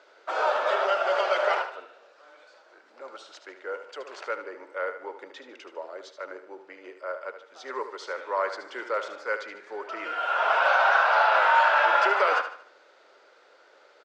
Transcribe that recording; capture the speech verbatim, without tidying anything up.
No, Mister Speaker, total spending uh, will continue to rise, and it will be uh, at zero percent rise in two thousand thirteen fourteen. Uh, in two thousand